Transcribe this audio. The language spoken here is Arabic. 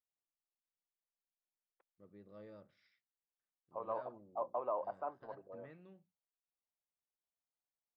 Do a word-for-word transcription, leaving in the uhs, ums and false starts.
ما بيتغيرش. او لو ولو او, أو لو قسمته ما خدت بيتغيرش. منه